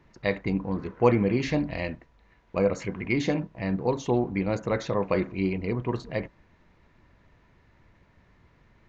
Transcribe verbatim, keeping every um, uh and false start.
acting on the polymerization and virus replication, and also the non-structural five A inhibitors act